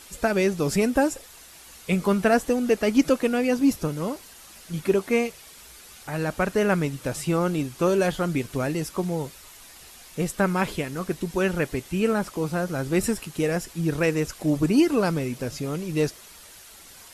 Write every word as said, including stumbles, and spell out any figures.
esta vez doscientas, encontraste un detallito que no habías visto, ¿no? Y creo que a la parte de la meditación y de todo el ashram virtual es como esta magia, ¿no? Que tú puedes repetir las cosas las veces que quieras y redescubrir la meditación y des-